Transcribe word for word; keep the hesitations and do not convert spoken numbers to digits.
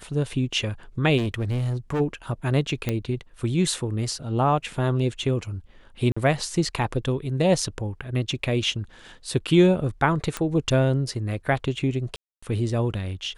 for the future made when he has brought up and educated for usefulness a large family of children. He invests his capital in their support and education, secure of bountiful returns in their gratitude and care for his old age.